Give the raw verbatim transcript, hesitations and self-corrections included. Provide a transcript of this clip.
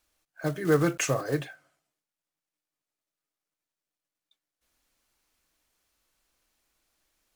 Have you ever tried?